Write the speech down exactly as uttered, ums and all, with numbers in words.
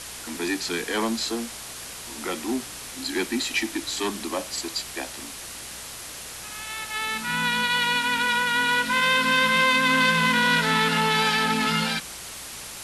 Композиция Эванса в году две тысячи пятьсот двадцать пятом.